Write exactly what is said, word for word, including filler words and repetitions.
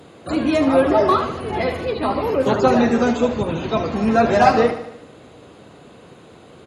Diyemiyorum ama evet, inşallah olur. Sosyal medyadan çok konuştuk ama ünlüler genelde